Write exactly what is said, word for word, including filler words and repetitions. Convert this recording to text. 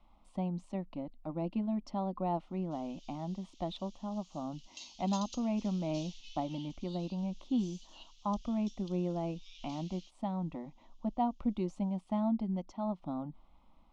same circuit, a regular telegraph relay, and a special telephone, an operator may, by manipulating a key, operate the relay and its sounder without producing a sound in the telephone